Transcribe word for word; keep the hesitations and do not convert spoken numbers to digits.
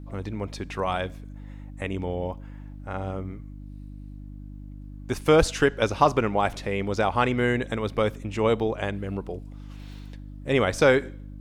I didn't want to drive anymore. Um, the first trip as a husband and wife team was our honeymoon, and it was both enjoyable and memorable. Anyway, so